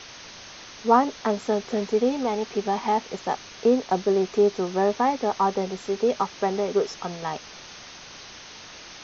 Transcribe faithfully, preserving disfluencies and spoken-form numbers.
One uncertainty many people have is the inability to verify the authenticity of branded goods online.